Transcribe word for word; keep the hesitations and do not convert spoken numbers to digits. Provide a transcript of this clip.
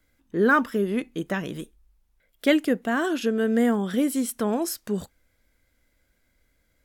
L'imprévu est arrivé. Quelque part, je me mets en résistance pour